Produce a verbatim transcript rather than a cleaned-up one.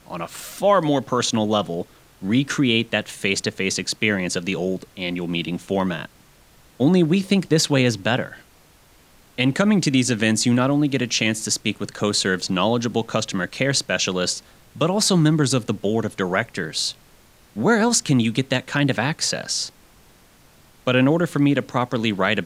on a far more personal level, recreate that face-to-face experience of the old annual meeting format. Only we think this way is better. In coming to these events, you not only get a chance to speak with CoServe's knowledgeable customer care specialists, but also members of the board of directors. Where else can you get that kind of access? But in order for me to properly write